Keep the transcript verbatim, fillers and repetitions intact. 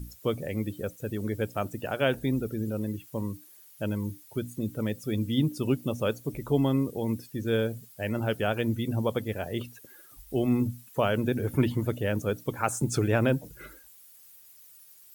Salzburg eigentlich erst seit ich ungefähr zwanzig Jahre alt bin. Da bin ich dann nämlich von einem kurzen Intermezzo in Wien zurück nach Salzburg gekommen und diese eineinhalb Jahre in Wien haben aber gereicht, um vor allem den öffentlichen Verkehr in Salzburg hassen zu lernen.